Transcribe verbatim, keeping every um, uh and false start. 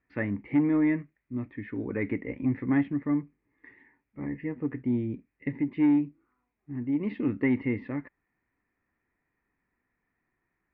saying ten million. I'm not too sure where they get that information from. But if you have a look at the effigy, uh, the initials D T S,